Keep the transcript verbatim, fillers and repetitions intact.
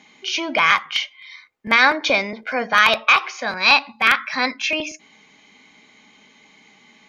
Chugach Mountains provide excellent backcountry skiing.